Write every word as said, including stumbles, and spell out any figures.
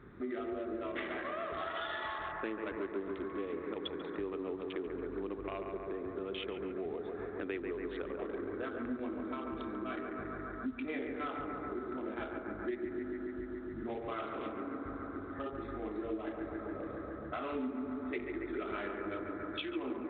We got that out. Things like we're doing today helps instill in those children that doing a positive thing does show rewards, and they will be celebrated. That's what we want to accomplish in life. You can't accomplish it. It's going to have to be big. You're going to find something purposeful in your life. Not only take it to the highest level, but you're going to